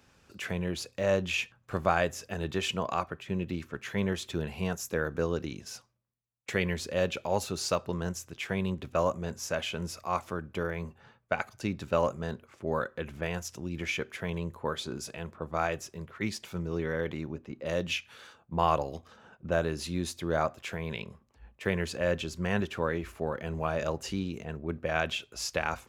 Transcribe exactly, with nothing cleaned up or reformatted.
Trainer's Edge provides an additional opportunity for trainers to enhance their abilities. Trainer's Edge also supplements the training development sessions offered during faculty development for advanced leadership training courses and provides increased familiarity with the Edge model that is used throughout the training. Trainer's Edge is mandatory for N Y L T and Wood Badge staff